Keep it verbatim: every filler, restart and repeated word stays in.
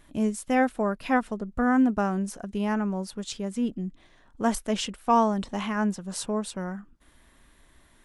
He is therefore careful to burn the bones of the animals which he has eaten, lest they should fall into the hands of a sorcerer.